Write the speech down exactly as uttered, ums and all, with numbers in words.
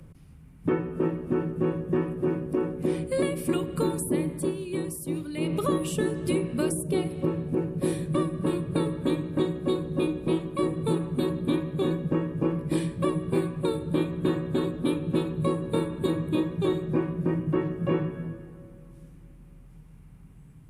Les flocons scintillent sur les branches du bosquet.